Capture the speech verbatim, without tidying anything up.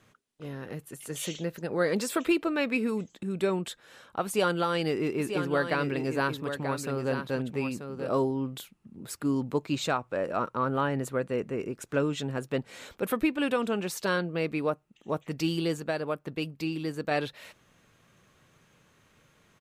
Yeah, it's it's a significant word. And just for people maybe who who don't, obviously online is, is, is online where gambling is, is at, is much more so than, than the, so the old school bookie shop. Uh, online is where the, the explosion has been. But for people who don't understand maybe what, what the deal is about it, what the big deal is about it,